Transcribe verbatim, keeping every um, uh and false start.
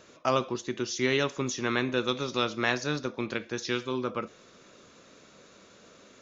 a la constitució i el funcionament de totes les meses de contractació del Departament.